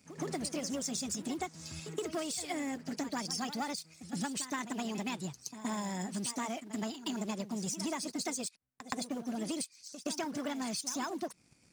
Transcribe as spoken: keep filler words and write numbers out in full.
Portanto, os treze mil seiscentos e trinta e depois, uh, portanto, às dezoito horas, vamos estar também em onda média. Uh, vamos estar também em onda média, como disse. Devido às circunstâncias dadas pelo coronavírus, este é um programa especial, um pouco